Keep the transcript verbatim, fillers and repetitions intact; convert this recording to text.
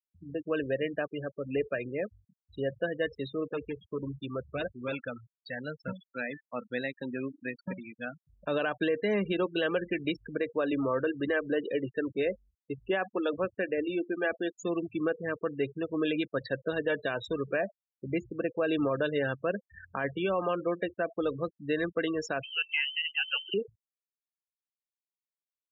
वाले वेरिएंट आप यहाँ पर ले पाएंगे छिहत्तर हजार छह सौ रुपए की शोरूम कीमत पर। वेलकम, चैनल सब्सक्राइब और बेल आइकन जरूर प्रेस करिएगा। अगर आप लेते हैं हीरो ग्लैमर की डिस्क ब्रेक वाली मॉडल बिना ब्लेज एडिशन के, इसके आपको लगभग से डेली यूपी में आपको एक शोरूम कीमत यहाँ पर देखने को मिलेगी पचहत्तर हजार चार सौ रुपए। डिस्क ब्रेक वाली मॉडल है। यहाँ पर आरटीओ अमाउंट रोड टैक्स आपको लगभग देने पड़ेंगे सात सौ